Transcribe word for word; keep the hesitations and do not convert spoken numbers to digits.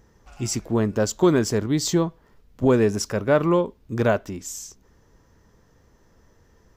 Y si cuentas con el servicio, puedes descargarlo gratis.